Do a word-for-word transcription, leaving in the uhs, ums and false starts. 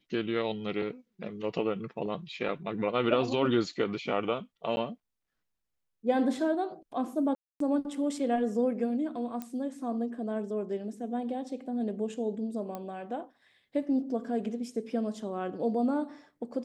geliyor onları hem notalarını falan şey yapmak. Bana biraz zor gözüküyor dışarıdan ama Yani dışarıdan aslında baktığın zaman çoğu şeyler zor görünüyor ama aslında sandığın kadar zor değil. Mesela ben gerçekten hani boş olduğum zamanlarda hep mutlaka gidip işte piyano çalardım. O bana o kadar